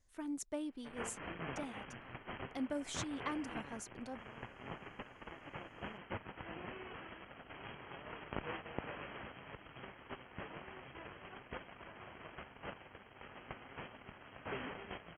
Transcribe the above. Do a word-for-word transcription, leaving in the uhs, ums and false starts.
Fran's baby is dead, and both she and her husband are...